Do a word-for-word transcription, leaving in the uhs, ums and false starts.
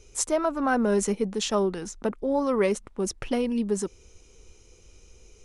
Stem of a mimosa hid the shoulders, but all the rest was plainly visible.